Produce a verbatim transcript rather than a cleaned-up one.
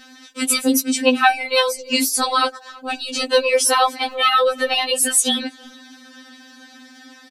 The difference between how your nails used to look when you did them yourself and now with the Vanny system.